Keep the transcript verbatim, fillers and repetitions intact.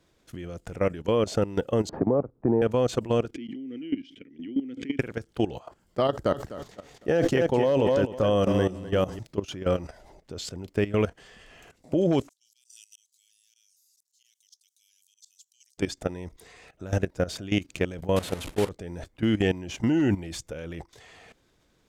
viivät Radio Vaasan Anssi Marttinen ja Vasabladetin Joona Nyström. Joona, tervetuloa. Tak, tak, tak. Jääkiekolla aloitetaan ja tosiaan tässä nyt ei ole puhuttu, niin lähdetään liikkeelle Vaasan Sportin tyhjennysmyynnistä. Eli